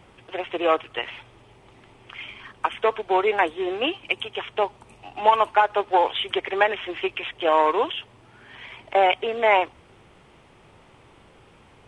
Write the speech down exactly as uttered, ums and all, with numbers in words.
δραστηριότητες. Αυτό που μπορεί να γίνει, εκεί και αυτό μόνο κάτω από συγκεκριμένες συνθήκες και όρους, ε, είναι